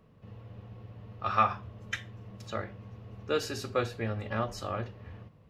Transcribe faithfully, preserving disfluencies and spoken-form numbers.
Aha, sorry. This is supposed to be on the outside.